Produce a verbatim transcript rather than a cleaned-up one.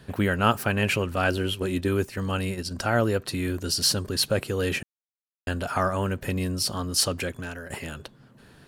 We are not financial advisors. What you do with your money is entirely up to you. This is simply speculation and our own opinions on the subject matter at hand.